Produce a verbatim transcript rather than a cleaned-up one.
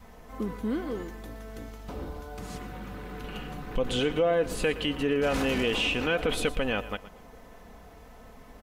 Угу. Поджигает всякие деревянные вещи. Но это все понятно.